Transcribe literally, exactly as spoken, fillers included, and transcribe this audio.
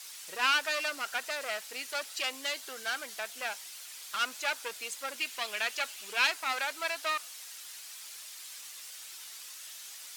राग आयलो म्हाका त्या रेफ्रीचो चेन्नई टुर्नामेंटांतल्या आमच्या प्रतिस्पर्धी पंगडाच्या पुराय फावरात मरे तो.